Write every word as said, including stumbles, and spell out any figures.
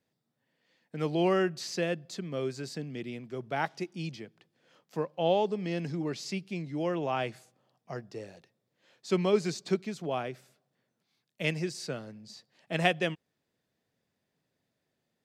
And the Lord said to Moses in Midian, go back to Egypt, for all the men who were seeking your life are dead. So Moses took his wife and his sons and had them